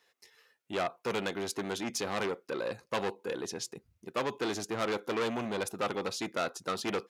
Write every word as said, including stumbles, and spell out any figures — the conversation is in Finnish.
Ja todennäköisesti myös itse harjoittelee tavoitteellisesti. Ja tavoitteellisesti harjoittelu ei mun mielestä tarkoita sitä, että sitä on sidottu